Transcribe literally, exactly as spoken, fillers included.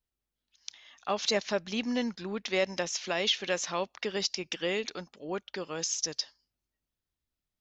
Auf der verbliebenen Glut werden das Fleisch für das Hauptgericht gegrillt und Brot geröstet.